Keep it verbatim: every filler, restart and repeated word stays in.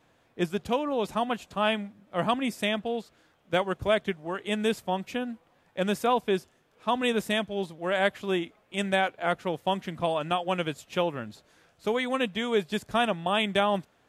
is the total is how much time or how many samples that were collected were in this function, and the self is how many of the samples were actually in that actual function call and not one of its children's. So what you want to do is just kind of mine down